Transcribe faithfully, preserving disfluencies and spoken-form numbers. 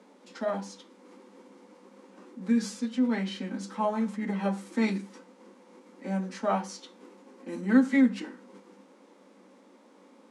Trust. This situation is calling for you to have faith and trust in your future.